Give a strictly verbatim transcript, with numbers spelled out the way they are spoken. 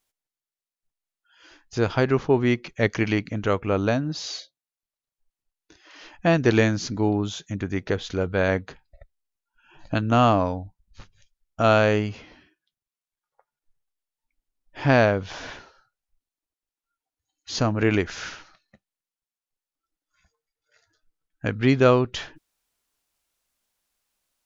It's a hydrophobic acrylic intraocular lens, and the lens goes into the capsular bag. And now I have some relief. I breathe out